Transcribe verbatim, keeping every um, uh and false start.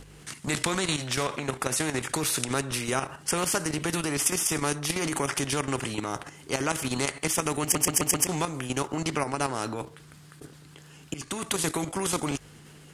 Nel pomeriggio, in occasione del corso di magia, sono state ripetute le stesse magie di qualche giorno prima e alla fine è stato concesso a un bambino un diploma da mago. Il tutto si è concluso con il